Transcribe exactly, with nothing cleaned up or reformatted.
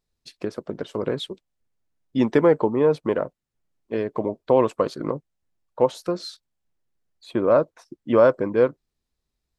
si quieres aprender sobre eso. Y en tema de comidas, mira, eh, como todos los países, ¿no? Costas, ciudad, y va a depender